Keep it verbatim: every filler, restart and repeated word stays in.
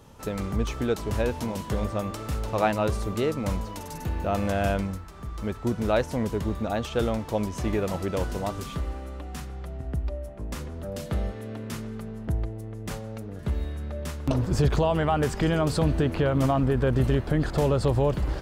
Dem Mitspieler zu helfen und für unseren Verein alles zu geben und dann ähm, mit guten Leistungen, mit der guten Einstellung kommen die Siege dann auch wieder automatisch. Es ist klar, wir wollen jetzt gewinnen am Sonntag, wir wollen wieder die drei Punkte holen sofort.